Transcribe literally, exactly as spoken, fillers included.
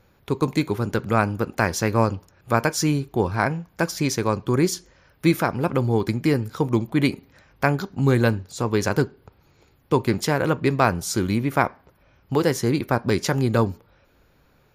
thuộc Công ty Cổ phần Tập đoàn Vận tải Sài Gòn và taxi của hãng Taxi Sài Gòn Tourist vi phạm lắp đồng hồ tính tiền không đúng quy định, tăng gấp mười lần so với giá thực. Tổ kiểm tra đã lập biên bản xử lý vi phạm. Mỗi tài xế bị phạt bảy trăm nghìn đồng.